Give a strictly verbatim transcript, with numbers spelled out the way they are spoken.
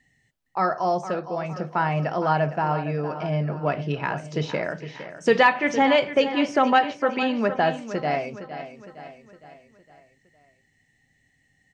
are also are going also to find a lot of value in what he has to share. To share. So Doctor So Tennant, Doctor thank Tennant, you so thank much you for so being much with us being today. With us today.